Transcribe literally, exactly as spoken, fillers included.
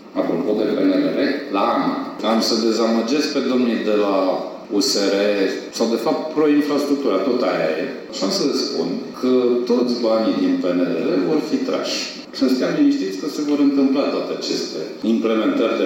Apropo de P N L R, la A M A. Am să dezamăgesc pe domnii de la U S R, sau de fapt Pro-Infrastructura, tot aia e. Și am să le spun că toți banii din P N L R vor fi trași. Să stea liniștiți că se vor întâmpla toate aceste implementări de